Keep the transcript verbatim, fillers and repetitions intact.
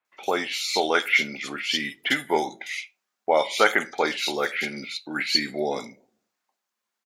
place selections receive two votes, while second place selections receive one.